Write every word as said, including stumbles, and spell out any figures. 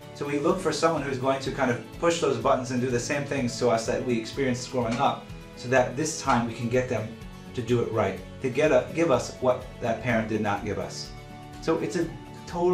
So we look for someone who's going to kind of push those buttons and do the same things to us that we experienced growing up, so that this time we can get them to do it right, to get a, give us what that parent did not give us. So it's a